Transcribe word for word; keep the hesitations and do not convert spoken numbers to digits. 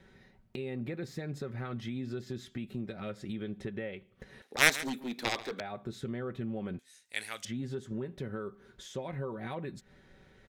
and get a sense of how Jesus is speaking to us even today. Last week we talked about the Samaritan woman and how Jesus went to her, sought her out. It's